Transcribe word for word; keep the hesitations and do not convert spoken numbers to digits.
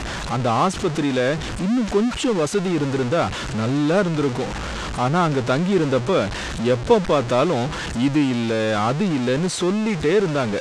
அந்த ஆஸ்பத்திரியில இன்னும் கொஞ்சம் வசதி இருந்திருந்தா நல்லா இருந்திருக்கும். ஆனா அங்க தங்கி இருந்தப்ப எப்ப பார்த்தாலும் இது இல்லை அது இல்லைன்னு சொல்லிட்டே இருந்தாங்க.